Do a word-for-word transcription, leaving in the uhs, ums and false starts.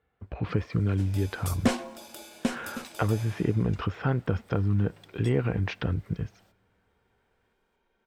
professionalisiert haben. Aber es ist eben interessant, dass da so eine Leere entstanden ist.